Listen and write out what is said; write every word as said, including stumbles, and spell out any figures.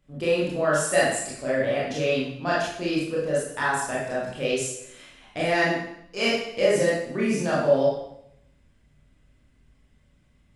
gained more sense, declared Aunt Jane, much pleased with this aspect of the case. And it isn't reasonable